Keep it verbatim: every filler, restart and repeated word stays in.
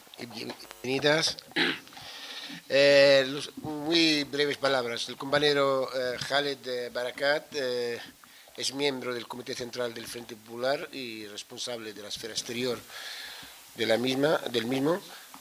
y bienvenidas. Eh, los, muy breves palabras. El compañero eh, Khaled Barakat eh, es miembro del Comité Central del Frente Popular y responsable de la esfera exterior de la misma, del mismo.